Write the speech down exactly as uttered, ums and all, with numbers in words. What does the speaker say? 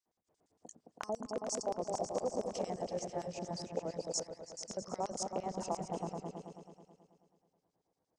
I myself Canada's national sport across Canada.